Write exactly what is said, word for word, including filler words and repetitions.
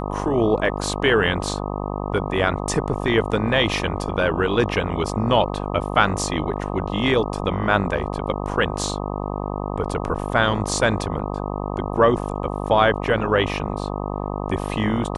cruel experience that the antipathy of the nation to their religion was not a fancy which would yield to the mandate of a prince, but a profound sentiment, the growth of five generations, diffused